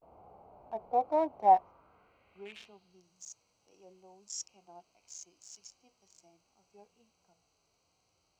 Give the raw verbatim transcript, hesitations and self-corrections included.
A total debt ratio means that your loans cannot exceed sixty percent of your income.